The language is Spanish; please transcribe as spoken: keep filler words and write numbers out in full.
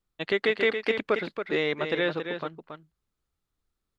¿Qué, qué, qué, qué tipo de, res- de materiales ocupan?